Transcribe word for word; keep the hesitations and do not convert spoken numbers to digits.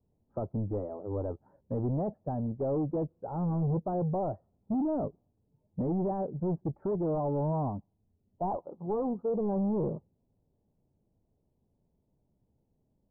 fucking jail or whatever. Maybe next time you go, he gets, I don't know, hit by a bus. Who knows? Maybe that was the trigger all along. That was world-including on you.